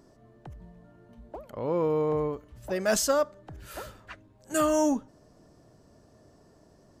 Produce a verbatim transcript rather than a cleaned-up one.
Oh, if they mess up. No.